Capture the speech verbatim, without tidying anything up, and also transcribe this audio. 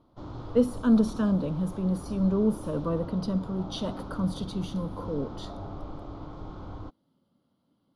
This understanding has been assumed also by the contemporary Czech Constitutional Court.